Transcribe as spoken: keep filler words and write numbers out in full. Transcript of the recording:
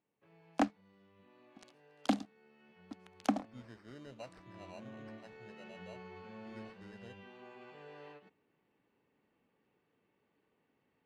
Diese Söhne wachsen heran und sprechen miteinander. Diese Söhne